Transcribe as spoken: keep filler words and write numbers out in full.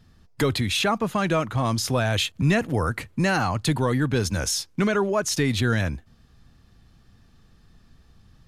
Go to shopify.com slash network now to grow your business, no matter what stage you're in.